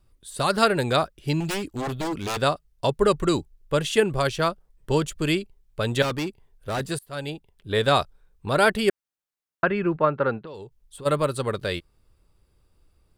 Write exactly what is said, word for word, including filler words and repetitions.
సాధారణంగా హిందీ, ఉర్దూ లేదా అప్పుడప్పుడు పర్షియన్ భాష, భోజ్పురి, పంజాబీ, రాజస్థానీ లేదా మరాఠీ యొక్క భారీ రూపాంతరంతో స్వరపరచబడతాయి.